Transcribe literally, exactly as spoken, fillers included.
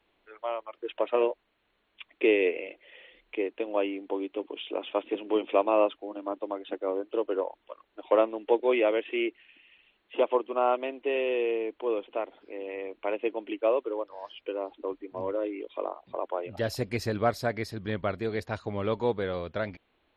el martes pasado, que que tengo ahí un poquito, pues las fascias un poco inflamadas con un hematoma que se ha quedado dentro, pero bueno, mejorando un poco y a ver si si afortunadamente puedo estar. Eh, parece complicado, pero bueno, vamos a esperar hasta última hora y ojalá, ojalá pueda llegar. Ya sé que es el Barça, que es el primer partido, que estás como loco, pero tranqui.